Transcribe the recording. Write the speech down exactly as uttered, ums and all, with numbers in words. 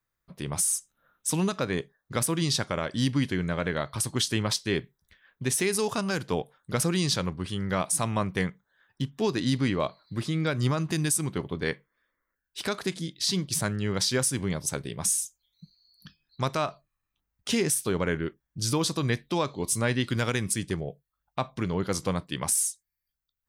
っています。その中でガソリン車から イーブイ という流れが加速していまして、で、製造を考えるとガソリン車の部品がさんまんてん、一方で イーブイ は部品がにまんてんで済むということで、比較的新規参入がしやすい分野とされています。また、ケースと呼ばれる自動車とネットワークをつないでいく流れについても、アップルの追い風となっています。